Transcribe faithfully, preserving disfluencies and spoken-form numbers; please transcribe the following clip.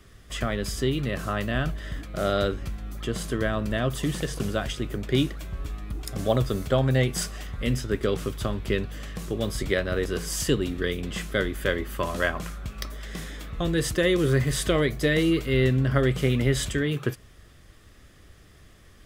China Sea near Hainan. Uh, just around now, two systems actually compete, and one of them dominates into the Gulf of Tonkin, but once again that is a silly range very very far out. On this day was a historic day in hurricane history, but